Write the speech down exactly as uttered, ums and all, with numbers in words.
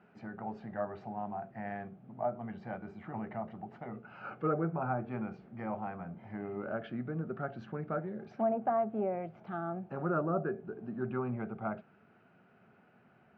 Here at Goldstein Garber Salama, and let me just add, this is really comfortable too. But I'm with my hygienist, Gail Hyman, who actually, you've been at the practice twenty-five years. twenty-five years, Tom. And what I love that, that you're doing here at the practice,